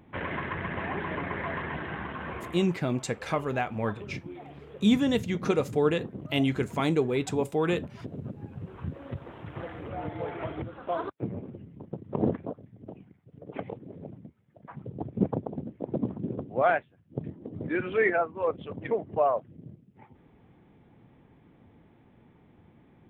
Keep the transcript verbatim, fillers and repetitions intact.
income to cover that mortgage. Even if you could afford it and you could find a way to afford it, Вася, держи газон, чтоб не упал.